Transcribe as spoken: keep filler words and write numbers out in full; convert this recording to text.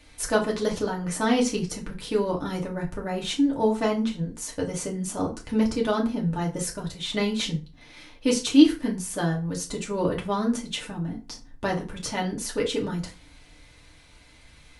discovered little anxiety to procure either reparation or vengeance for this insult committed on him by the Scottish nation. His chief concern was to draw advantage from it by the pretence which it might have